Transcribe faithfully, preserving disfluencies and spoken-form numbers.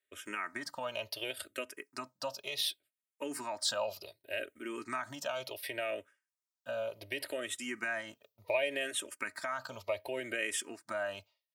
naar Bitcoin en terug, dat, dat, dat is overal hetzelfde. Hè? Ik bedoel, het maakt niet uit of je nou uh, de bitcoins die je bij Binance of bij Kraken of bij Coinbase of bij